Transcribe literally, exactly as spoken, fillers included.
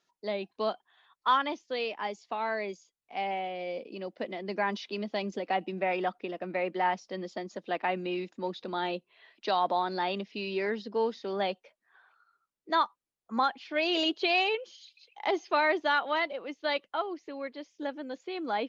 Like, but honestly, as far as uh you know, putting it in the grand scheme of things, like I've been very lucky. Like I'm very blessed in the sense of like I moved most of my job online a few years ago, so like not much really changed as far as that went. It was like, oh, so we're just living the same life